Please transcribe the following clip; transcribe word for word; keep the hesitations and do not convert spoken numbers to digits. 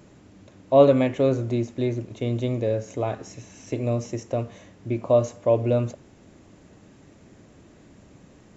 all the metros displays changing the signal system because problems